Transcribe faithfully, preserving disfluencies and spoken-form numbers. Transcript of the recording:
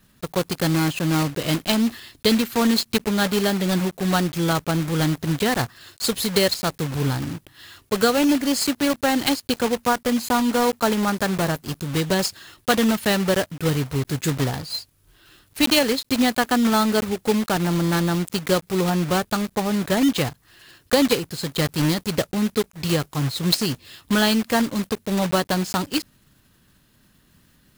Narkotika Nasional B N N dan divonis di pengadilan dengan hukuman delapan bulan penjara, subsidiar satu bulan. Pegawai negeri sipil P N S di Kabupaten Sanggau, Kalimantan Barat itu bebas pada November dua ribu tujuh belas. Fidelis dinyatakan melanggar hukum karena menanam tiga puluhan batang pohon ganja. Ganja itu sejatinya tidak untuk dia konsumsi, melainkan untuk pengobatan sang istri.